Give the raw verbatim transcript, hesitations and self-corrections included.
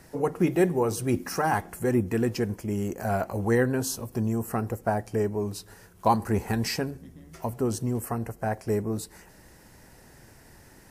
What we did was we tracked very diligently uh, awareness of the new front of pack labels, comprehension mm-hmm. of those new front of pack labels,